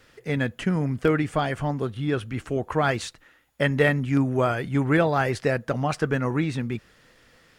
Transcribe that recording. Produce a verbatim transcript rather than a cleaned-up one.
in a tomb thirty-five hundred years before Christ, and then you uh, you realize that there must have been a reason. Be-